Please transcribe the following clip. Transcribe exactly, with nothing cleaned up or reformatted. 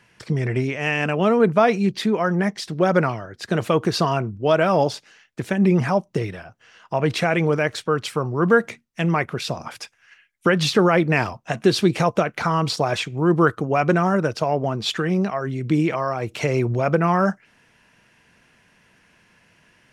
community, and I want to invite you to our next webinar. It's going to focus on what else? Defending health data. I'll be chatting with experts from Rubrik and Microsoft. Register right now at thisweekhealth.com slash Rubrik webinar. That's all one string, R U B R I K webinar.